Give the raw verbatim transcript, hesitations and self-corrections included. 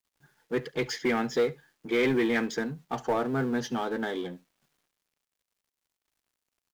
with ex-fiancée Gail Williamson, a former Miss Northern Ireland.